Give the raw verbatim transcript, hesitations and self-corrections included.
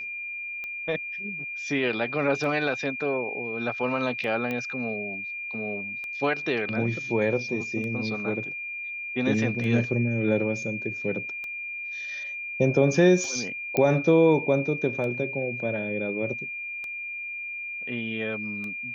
Sí, ¿verdad? Con razón el acento o la forma en la que hablan es como, como fuerte, ¿verdad? Muy fuerte, Son, son sí, muy consonantes. fuerte. Tiene Tienen una sentido. forma de hablar bastante fuerte. Muy Entonces, bien. ¿cuánto, cuánto te falta como para graduarte? Y em,